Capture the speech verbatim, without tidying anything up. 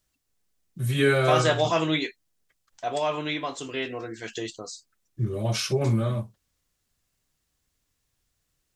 Wir. Quasi, er braucht einfach nur, je- er braucht einfach nur jemanden zum Reden, oder wie verstehe ich das? Ja, schon, ne?